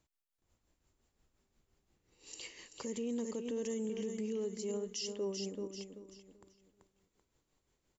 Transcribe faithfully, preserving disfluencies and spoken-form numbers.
карина которая не любила делать что нибудь